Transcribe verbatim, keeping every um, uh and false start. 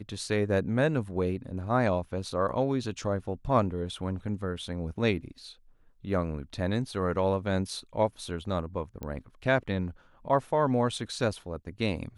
to say that men of weight and high office are always a trifle ponderous when conversing with ladies. Young lieutenants, or at all events officers not above the rank of captain, are far more successful at the game,